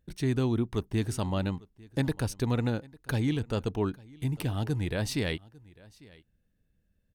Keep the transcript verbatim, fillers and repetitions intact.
ചെയ്ത ഒരു പ്രത്യേക സമ്മാനം എന്റെ കസ്റ്റമറിന് കയ്യിലെത്താത്തപ്പോൾ എനിക്ക് ആകെ നിരാശയായി.